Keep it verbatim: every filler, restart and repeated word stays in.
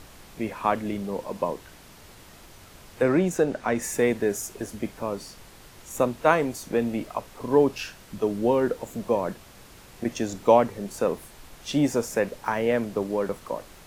we hardly know about. The reason I say this is because sometimes when we approach the Word of God, which is God Himself, Jesus said, I am the Word of God.